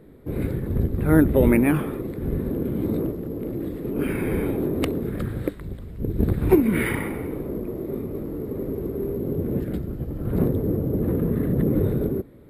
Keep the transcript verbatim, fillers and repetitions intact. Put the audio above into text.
Turn for me now.